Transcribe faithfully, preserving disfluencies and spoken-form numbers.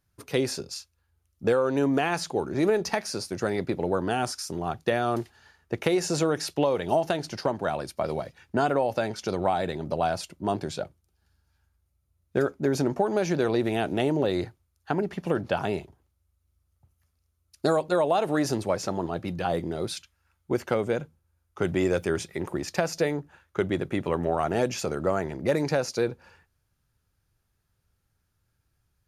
of cases. There are new mask orders. Even in Texas, they're trying to get people to wear masks and lock down. The cases are exploding, all thanks to Trump rallies, by the way. Not at all thanks to the rioting of the last month or so. There, there's an important measure they're leaving out, namely, how many people are dying? There are, there are a lot of reasons why someone might be diagnosed with COVID. Could be that there's increased testing. Could be that people are more on edge, so they're going and getting tested.